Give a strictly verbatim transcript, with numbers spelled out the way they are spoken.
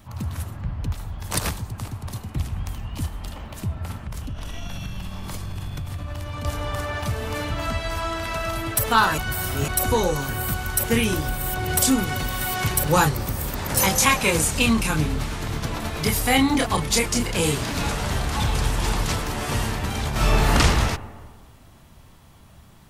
Five, four, three, two, one. Attackers incoming. Defend objective A.